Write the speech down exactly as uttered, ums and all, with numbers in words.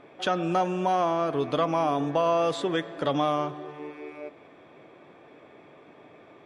Channamma ರುದ್ರಮಾಂಬಾ ಸುವಿಕ್ರಮ